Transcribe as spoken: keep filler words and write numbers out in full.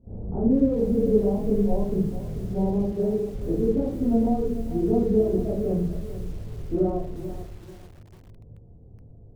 I knew it was going to be awesome, awesome, small enough day. If we touched them on March, we won't be able to touch them throughout.